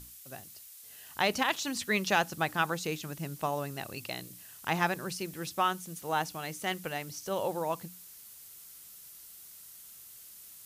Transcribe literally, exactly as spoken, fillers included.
event. I attached some screenshots of my conversation with him following that weekend. I haven't received a response since the last one I sent, but I'm still overall con-